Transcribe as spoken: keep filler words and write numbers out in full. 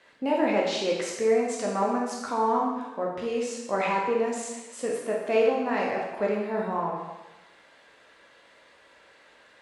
Never had she experienced a moment's calm or peace or happiness since the fatal night of quitting her home.